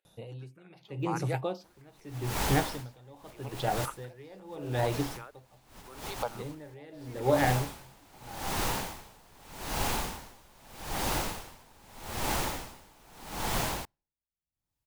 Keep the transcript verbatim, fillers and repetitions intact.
الاثنين محتاجين صفقات في نفس الد... في نفس المكان اللي هو خط الدفاع، بس الريال هو اللي هيجيب صفقات اكتر لان الريال واقع.